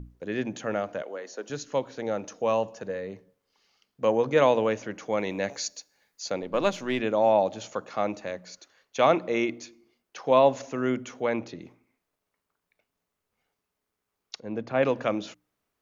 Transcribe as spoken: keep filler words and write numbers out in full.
but it didn't turn out that way. So just focusing on twelve today, but we'll get all the way through twenty next Sunday. But let's read it all just for context. John eight, twelve through twenty. And the title comes